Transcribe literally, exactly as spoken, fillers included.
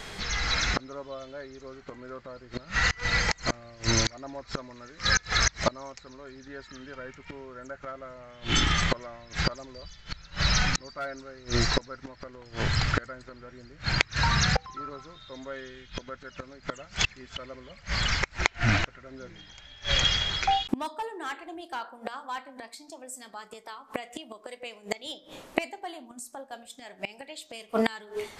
అందులో భాగంగా ఈరోజు తొమ్మిదో తారీఖున వన మహోత్సవం ఉన్నది. వన మహోత్సవంలో ఈజీఎస్ నుండి రైతుకు రెండు ఎకరాల స్థలంలో నూట ఎనభై కొబ్బరి మొక్కలు కేటాయించడం జరిగింది. ఈరోజు తొంభై కొబ్బరి చెట్లను ఇక్కడ ఈ స్థలంలో పెట్టడం జరిగింది. మొక్కలు నాటడమే కాకుండా వాటిని రక్షించవలసిన బాధ్యత ప్రతి ఒక్కరిపై ఉందని పెద్దపల్లి మున్సిపల్ కమిషనర్ వెంకటేష్ పేర్కొన్నారు.